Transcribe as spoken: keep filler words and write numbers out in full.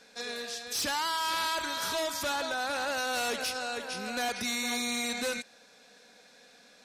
چرخ و فلک ندید